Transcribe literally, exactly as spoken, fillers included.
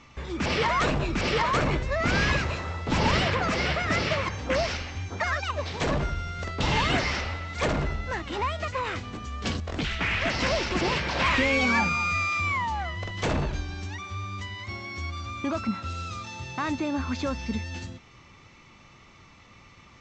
動くな。安全は保証する。